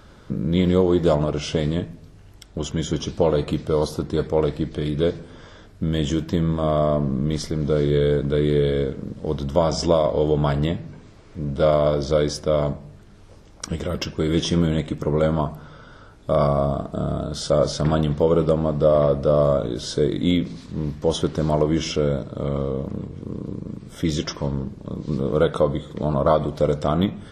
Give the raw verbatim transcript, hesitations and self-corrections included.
Nije ni ovo idealno rešenje, u smislu će pola ekipe ostati, a pola ekipe ide. Međutim, mislim da je, da je od dva zla ovo manje, da zaista igrači koji već imaju neki problema a, a, sa, sa manjim povredama, da, da se i posvete malo više a, fizičkom, rekao bih, ono, radu u teretani.